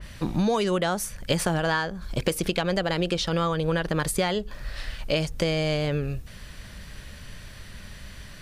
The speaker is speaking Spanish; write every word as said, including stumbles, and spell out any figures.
muy duros, eso es verdad. Específicamente para mí, que yo no hago ningún arte marcial. Este...